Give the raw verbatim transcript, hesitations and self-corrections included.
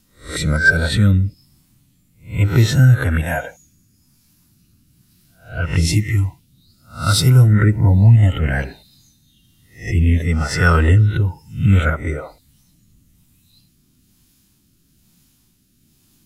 Próxima exhalación, empieza a caminar. Al principio, hacelo a un ritmo muy natural, sin ir demasiado lento ni rápido.